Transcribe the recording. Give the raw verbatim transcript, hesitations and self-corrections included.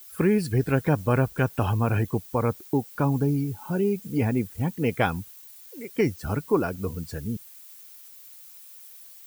फ्रिजभित्रका बरफका तहमा रहेको परत उक्काउँदै हरेक बिहानी फ्याँक्ने काम निकै झर्को लाग्दो हुन्छ नि।